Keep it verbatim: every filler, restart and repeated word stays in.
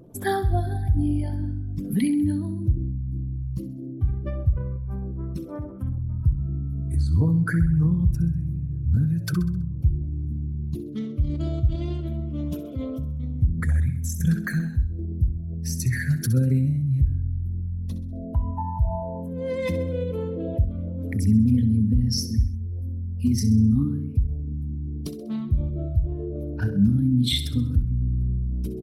Вставания времен и звонкой нотой на ветру горит строка стихотворения, где мир небесный и земной одной мечтой